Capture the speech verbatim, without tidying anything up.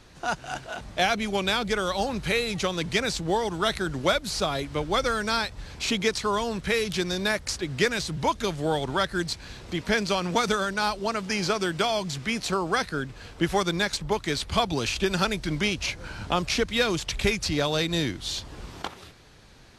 Abby will now get her own page on the Guinness World Record website, but whether or not she gets her own page in the next Guinness Book of World Records depends on whether or not one of these other dogs beats her record before the next book is published. In Huntington Beach, I'm Chip Yost, K T L A News.